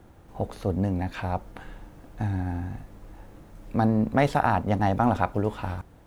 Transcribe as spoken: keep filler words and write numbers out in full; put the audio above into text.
หกศูนย์หนึ่งนะครับมันไม่สะอาดยังไงบ้างล่ะครับคุณลูกค้า